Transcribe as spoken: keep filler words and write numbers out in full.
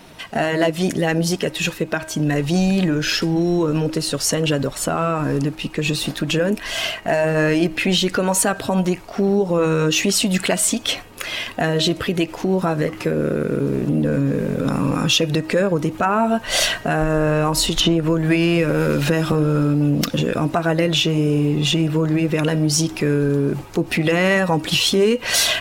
Euh, la, vie, la musique a toujours fait partie de ma vie, le show, euh, monter sur scène, j'adore ça euh, depuis que je suis toute jeune. Euh, et puis j'ai commencé à prendre des cours, euh, je suis issue du classique. Euh, j'ai pris des cours avec euh, une, un, un chef de chœur au départ. Euh, ensuite, j'ai évolué euh, vers... Euh, en parallèle, j'ai, j'ai évolué vers la musique euh, populaire, amplifiée.